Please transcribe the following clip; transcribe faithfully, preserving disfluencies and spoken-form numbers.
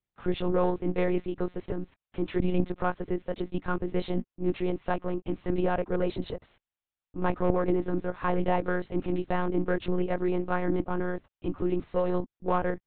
crucial roles in various ecosystems, contributing to processes such as decomposition, nutrient cycling, and symbiotic relationships. Microorganisms are highly diverse and can be found in virtually every environment on Earth, including soil, water,